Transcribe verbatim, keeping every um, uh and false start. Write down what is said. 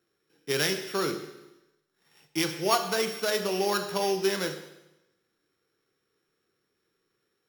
It ain't true. If what they say the Lord told them is